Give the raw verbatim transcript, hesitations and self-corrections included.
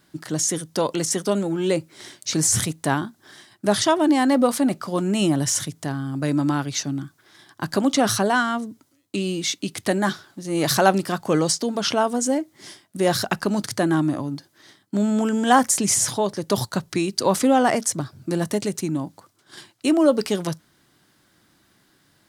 לסרטון, לסרטון מעולה של סחיטה, ועכשיו אני אענה באופן עקרוני על הסחיטה ביממה הראשונה. הכמות של החלב היא, היא קטנה, החלב נקרא קולוסטרום בשלב הזה, והכמות קטנה מאוד. מומלץ לסחוט לתוך כפית, או אפילו על האצבע, ולתת לתינוק. אם הוא לא בקרבת